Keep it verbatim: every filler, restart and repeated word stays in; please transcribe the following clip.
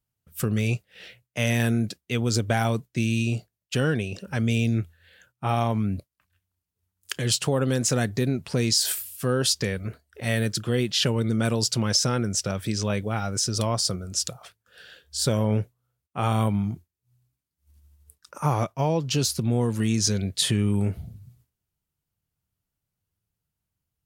for me. And it was about the journey. I mean, um, there's tournaments that I didn't place first in, and it's great showing the medals to my son and stuff. He's like, wow, this is awesome and stuff. So, um, uh, all just the more reason to